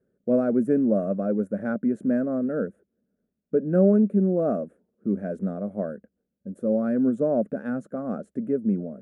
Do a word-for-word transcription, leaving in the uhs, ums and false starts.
While I was in love, I was the happiest man on earth. But no one can love who has not a heart, and so I am resolved to ask Oz to give me one.